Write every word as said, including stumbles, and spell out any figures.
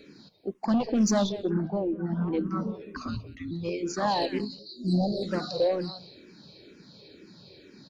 uko niko nzavuga umugongo wa Nebukadinezari umwami w'i Babuloni.